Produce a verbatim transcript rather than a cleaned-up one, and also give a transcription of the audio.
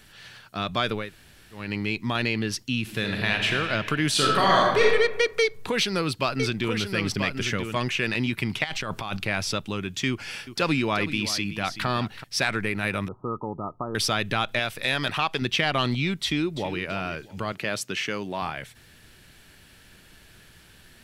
Uh, by the way, joining me, my name is Ethan Hatcher, uh, producer Carl, beep, beep, beep, beep, pushing those buttons and doing pushing the things to make the show function. And you can catch our podcasts uploaded to W I B C dot com, Saturday night on the circle dot fireside dot f m, and hop in the chat on YouTube while we uh, broadcast the show live.